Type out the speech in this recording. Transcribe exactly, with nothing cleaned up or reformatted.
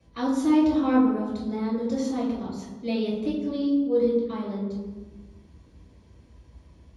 Outside the harbor of the Land of the Cyclops lay a thickly wooded island.